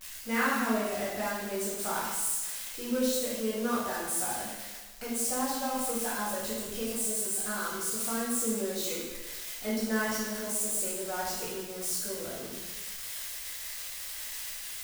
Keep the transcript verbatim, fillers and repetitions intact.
Now, however, it bounded as a price. He wished that he had not done so, and started off with the other to the Pegasus's arms to find Seigneur Juke and deny to little Sissy the right of ending schooling.